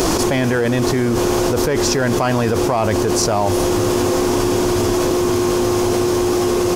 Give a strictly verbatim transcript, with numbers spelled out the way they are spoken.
expander and into the fixture, and finally the product itself.